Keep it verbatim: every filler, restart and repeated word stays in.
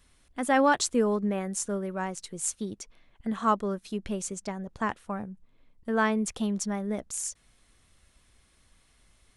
As I watched the old man slowly rise to his feet and hobble a few paces down the platform, the lines came to my lips.